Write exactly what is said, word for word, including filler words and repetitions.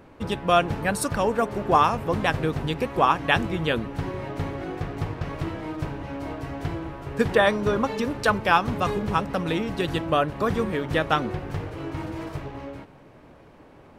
Dịch bệnh, ngành xuất khẩu rau củ quả vẫn đạt được những kết quả đáng ghi nhận. Thực trạng người mắc chứng trầm cảm và khủng hoảng tâm lý do dịch bệnh có dấu hiệu gia tăng.